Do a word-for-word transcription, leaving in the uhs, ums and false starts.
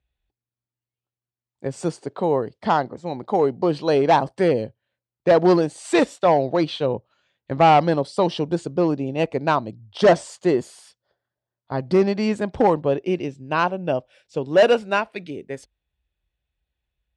that Sister Cori, Congresswoman Cori Bush laid out there, that will insist on racial, environmental, social, disability, and economic justice. Identity is important, but it is not enough. So let us not forget that